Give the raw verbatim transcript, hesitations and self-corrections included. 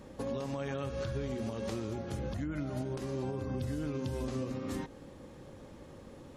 Ağlamaya kıymadı, gül vurur, gül vurur.